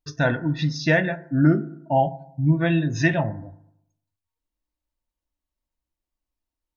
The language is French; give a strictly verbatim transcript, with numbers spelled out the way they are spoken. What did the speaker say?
postale officielle le en Nouvelle-Zélande.